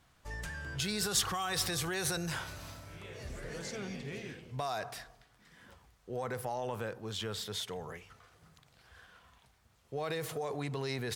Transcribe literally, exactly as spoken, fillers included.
Jesus Christ is risen. He is risen indeed. But what if all of it was just a story? What if what we believe is